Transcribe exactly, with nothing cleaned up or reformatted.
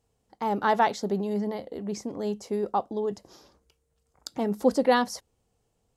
Um, I've actually been using it recently to upload um, photographs